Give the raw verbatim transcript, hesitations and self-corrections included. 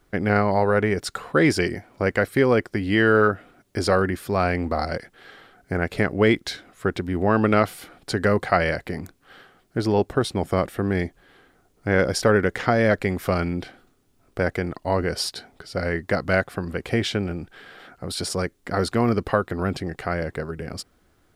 right now already. It's crazy. Like, I feel like the year is already flying by, and I can't wait for it to be warm enough to go kayaking. There's a little personal thought for me. I, I started a kayaking fund back in August because I got back from vacation and I was just like, I was going to the park and renting a kayak every day. I was